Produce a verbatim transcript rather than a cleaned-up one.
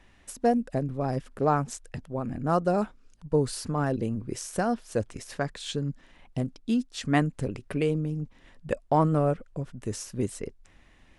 Husband and wife glanced at one another, both smiling with self-satisfaction and each mentally claiming the honor of this visit.